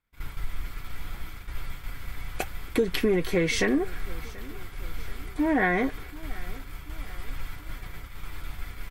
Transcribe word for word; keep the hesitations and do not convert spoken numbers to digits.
Good communication. All right.